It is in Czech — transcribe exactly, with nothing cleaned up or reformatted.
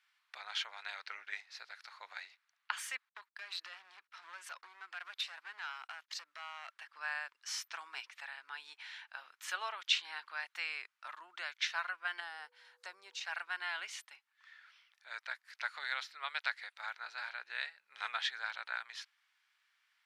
Panašované odrůdy se takto chovají. Asi pokaždé mě, Pavle, zaujme barva červená. Třeba takové stromy, které mají celoročně takové ty rudé, červené, temně červené listy. Tak takových rostlin máme také pár na zahradě, na našich zahradách. My